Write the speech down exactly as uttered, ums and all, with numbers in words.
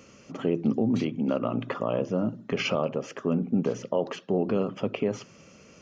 Vertreten umliegender Landkreise geschah das Gründen des Augsburger Verkehrsbundes.